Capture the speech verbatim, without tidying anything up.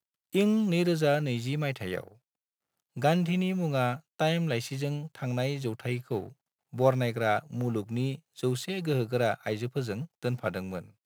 इं नैरोजा नैजि माइथायाव, गांधीनि मुङा टाइम लाइसिजों थांनाय जौथाइखौ बरनायग्रा मुलुगनि जौसे गोहोगोरा आइजोफोरजों दोनफादोंमोन।